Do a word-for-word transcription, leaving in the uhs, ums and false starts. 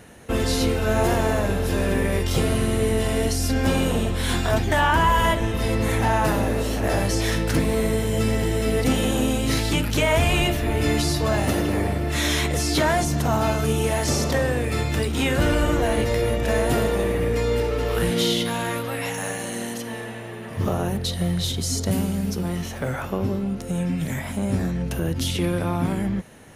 Would you ever kiss me? I'm not even half as pretty. You gave her your sweater, it's just polyester, but you like her better. Wish I were Heather. Watch as she stands with her holding your hand. Put your arm